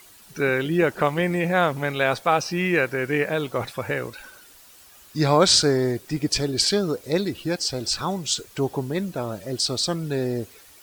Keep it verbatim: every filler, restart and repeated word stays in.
lige at komme ind i her, men lad os bare sige, at det er alt godt for havet. I har også øh, digitaliseret alle Hirtshals Havns dokumenter, altså sådan, øh,